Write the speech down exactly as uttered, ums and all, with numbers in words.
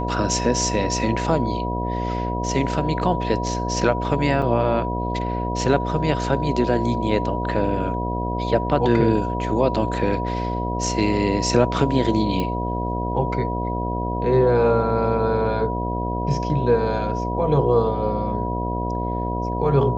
princesse, c'est une famille. C'est une famille complète. C'est la première, euh, c'est la première famille de la lignée. Donc, euh, il n'y a pas Ok, de, tu vois, donc euh, c'est, c'est la première lignée. ok. Et euh, qu'est-ce qu'ils, euh, c'est quoi leur, euh, c'est quoi leur